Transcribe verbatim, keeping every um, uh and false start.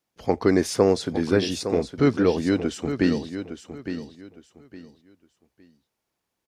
prend connaissance des agissements peu glorieux de son pays.